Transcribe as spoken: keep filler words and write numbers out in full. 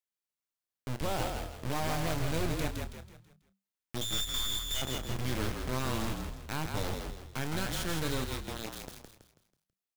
But while I have no doubt computer from Apple, I'm not sure that it'll